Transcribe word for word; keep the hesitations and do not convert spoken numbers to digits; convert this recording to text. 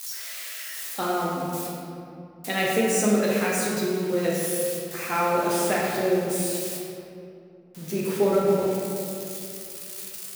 Um, and I think some of it has to do with how effective the quote-unquote